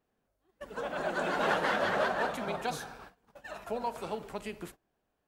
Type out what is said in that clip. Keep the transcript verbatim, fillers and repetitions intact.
What do you mean, just fall off the whole project before?